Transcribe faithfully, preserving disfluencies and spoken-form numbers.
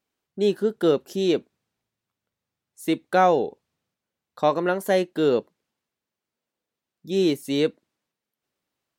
นี่คือเกิบคีบสิบเก้าขอกำลังใส่เกิบยี่สิบ